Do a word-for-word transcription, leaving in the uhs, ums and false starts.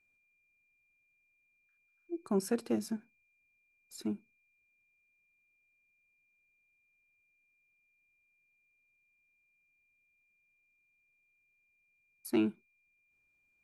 Com certeza, sim. Sim.